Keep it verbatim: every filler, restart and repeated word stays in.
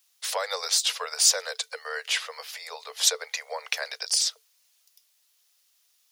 Finalists for the Senate emerge from a field of seventy-one candidates.